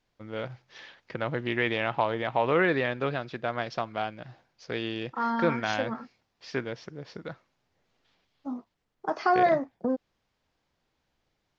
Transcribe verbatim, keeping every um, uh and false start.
的，可能会比瑞典人好一点。好多瑞典人都想去丹麦上班的，所以更啊，是难。吗？是的，是的，是的，哦，那他对。们嗯